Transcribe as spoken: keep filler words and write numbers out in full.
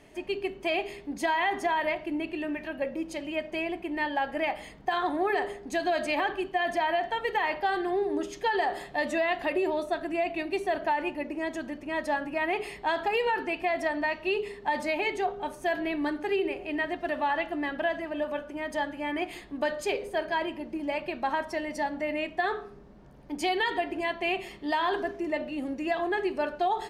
कि कित्थे जाया जा रहा है, किन्ने किलोमीटर गड्डी चली है, तेल किन्ना लग रहा है। तो हुण जदों अजिहा कीता जा रहा है तो विधायकों नूं मुश्किल जो है खड़ी हो सकती है, क्योंकि सरकारी गड्डियां जो दित्तियां जांदियां ने कई बार देखा जाता है कि अजिहे जो अफसर ने, मंत्री ने, इन्हां दे परिवारक मैंबरां दे वल्लों वरतियां जांदियां ने, बच्चे सरकारी गड्डी लैके बाहर चले जाते हैं। तो जिन्हां गड्डियां ते लाल बत्ती लगी हुंदी है उन्हां दी वरतों